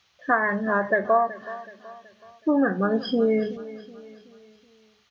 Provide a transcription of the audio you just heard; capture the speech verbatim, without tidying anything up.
ทานค่ะแต่ก็คือเหมือนบางที